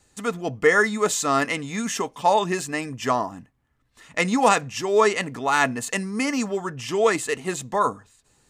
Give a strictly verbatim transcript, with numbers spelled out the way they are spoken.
Elizabeth will bear you a son, and you shall call his name John. And you will have joy and gladness, and many will rejoice at his birth.